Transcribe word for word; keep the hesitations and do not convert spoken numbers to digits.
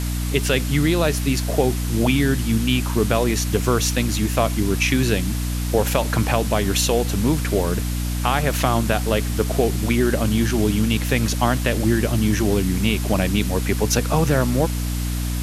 It's like you realize these, quote, weird, unique, rebellious, diverse things you thought you were choosing or felt compelled by your soul to move toward. I have found that, like, the, quote, weird, unusual, unique things aren't that weird, unusual, or unique when I meet more people. It's like, oh, there are more